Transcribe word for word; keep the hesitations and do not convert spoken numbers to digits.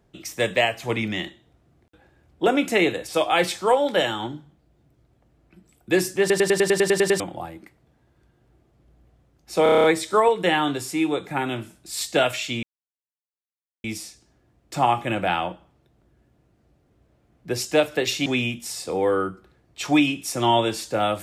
that that's what he meant. Let me tell you this. So I scroll down. This, this, this, this, this, this, this, this I don't like. So I scroll down to see what kind of stuff she's talking about. The stuff that she tweets or tweets and all this stuff.